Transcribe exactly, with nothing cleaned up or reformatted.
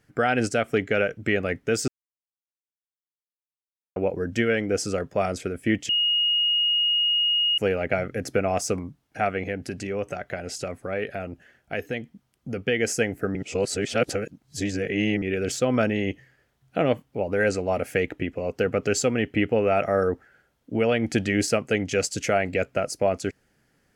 Brandon's definitely good at being like, this is what we're doing. This is our plans for the future. Like I've, it's been awesome having him to deal with that kind of stuff. Right. And I think the biggest thing for me, there's so many, I don't know, well, there is a lot of fake people out there, but there's so many people that are willing to do something just to try and get that sponsor.